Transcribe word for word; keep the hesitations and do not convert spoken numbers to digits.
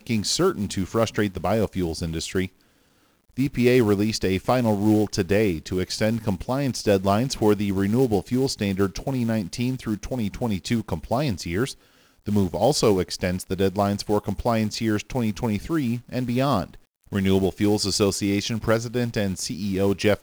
making certain to frustrate the biofuels industry. The E P A released a final rule today to extend compliance deadlines for the Renewable Fuel Standard twenty nineteen through twenty twenty-two compliance years. The move also extends the deadlines for compliance years twenty twenty-three and beyond. Renewable Fuels Association President and C E O Jeff